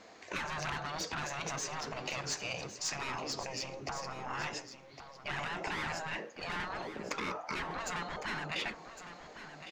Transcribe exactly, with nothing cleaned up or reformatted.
às vezes ela dá uns presentes assim, uns brinquedos que, sei lá, uns coisinhas e tal, mais. E ela atrás, né? E ela, algumas ela não tá, ela deixa